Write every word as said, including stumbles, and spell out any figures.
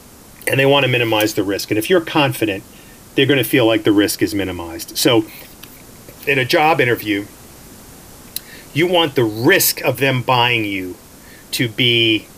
and they want to minimize the risk. And if you're confident, they're going to feel like the risk is minimized. So in a job interview, you want the risk of them buying you to be